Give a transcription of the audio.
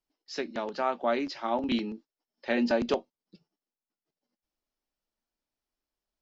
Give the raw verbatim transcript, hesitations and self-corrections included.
食油炸鬼炒麵艇仔粥